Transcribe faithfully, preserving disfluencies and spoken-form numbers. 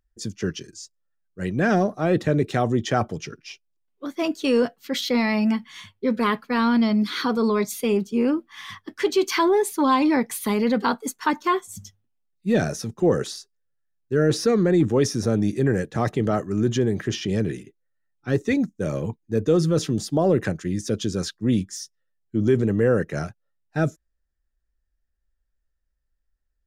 of churches. Right now, I attend a Calvary Chapel church. Well, thank you for sharing your background and how the Lord saved you. Could you tell us why you're excited about this podcast? Yes, of course. There are so many voices on the internet talking about religion and Christianity. I think, though, that those of us from smaller countries, such as us Greeks who live in America, have